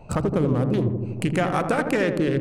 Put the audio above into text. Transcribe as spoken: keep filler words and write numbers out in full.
אחת התלמדים, כי אתה